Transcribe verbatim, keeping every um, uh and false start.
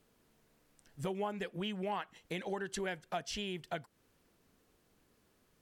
the one that we want in order to have achieved a